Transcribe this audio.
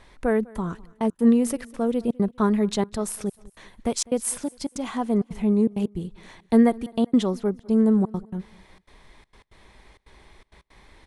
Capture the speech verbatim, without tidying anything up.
Bird thought, as the music floated in upon her gentle sleep, that she had slipped into heaven with her new baby, and that the angels were bidding them welcome.